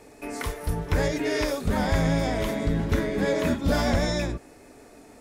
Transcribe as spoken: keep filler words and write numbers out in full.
Native land, native land.